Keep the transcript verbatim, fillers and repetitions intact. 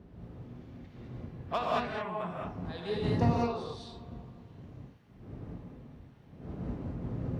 Ahí vienen todos.